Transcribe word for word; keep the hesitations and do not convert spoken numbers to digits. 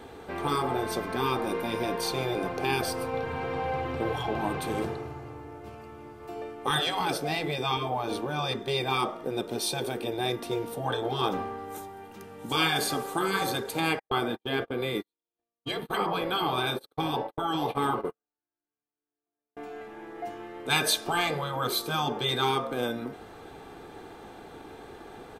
providence of God that they had seen in the past in World War Two. Our U S Navy, though, was really beat up in the Pacific in nineteen forty-one by a surprise attack by the Japanese. You probably know that it's called Pearl Harbor. That spring, we were still beat up, and